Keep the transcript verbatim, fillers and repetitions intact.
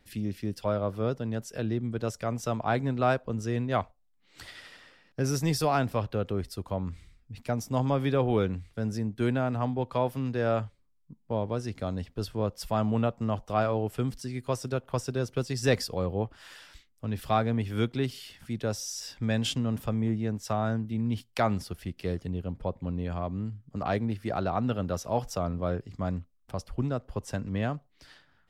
viel, viel teurer wird. Und jetzt erleben wir das Ganze am eigenen Leib und sehen, ja, es ist nicht so einfach, da durchzukommen. Ich kann es nochmal wiederholen. Wenn Sie einen Döner in Hamburg kaufen, der, boah, weiß ich gar nicht, bis vor zwei Monaten noch drei Euro fünfzig gekostet hat, kostet er jetzt plötzlich sechs Euro. Und ich frage mich wirklich, wie das Menschen und Familien zahlen, die nicht ganz so viel Geld in ihrem Portemonnaie haben. Und eigentlich wie alle anderen das auch zahlen, weil ich meine, fast hundert Prozent mehr.